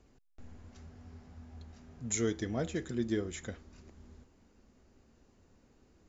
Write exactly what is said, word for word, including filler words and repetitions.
джой ты мальчик или девочка